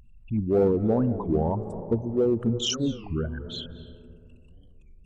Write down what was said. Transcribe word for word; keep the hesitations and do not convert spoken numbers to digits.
He wore a loincloth of woven sweetgrass.